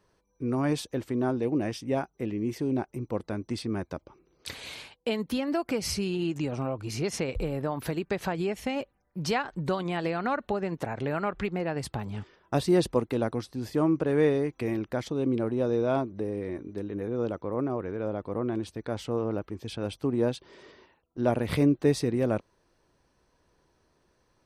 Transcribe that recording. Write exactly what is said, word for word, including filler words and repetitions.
no es el final de una, es ya el inicio de una importantísima etapa. Entiendo que si Dios no lo quisiese, eh, don Felipe fallece, ya doña Leonor puede entrar, Leonor primera de España. Así es, porque la Constitución prevé que en el caso de minoría de edad de, del heredero de la corona, o heredera de la corona, en este caso la princesa de Asturias, la regente sería la